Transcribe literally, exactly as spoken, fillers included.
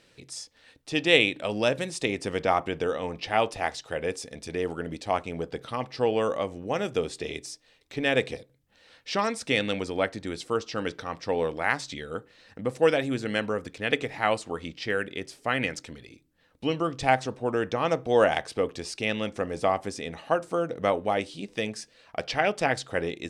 To date, eleven states have adopted their own child tax credits, and today we're going to be talking with the comptroller of one of those states, Connecticut. Sean Scanlon was elected to his first term as comptroller last year, and before that he was a member of the Connecticut House where he chaired its Finance Committee. Bloomberg tax reporter Donna Borak spoke to Scanlon from his office in Hartford about why he thinks a child tax credit is